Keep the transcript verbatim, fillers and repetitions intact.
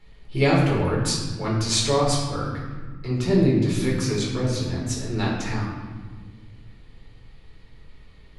He afterwards went to Strasbourg, intending to fix his residence in that town.